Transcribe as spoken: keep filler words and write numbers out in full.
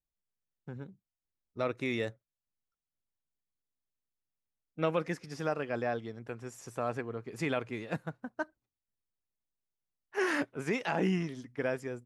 Ujú. La orquídea. No, porque es que yo se la regalé a alguien, entonces estaba seguro que... Sí, la orquídea. Sí, ay, gracias.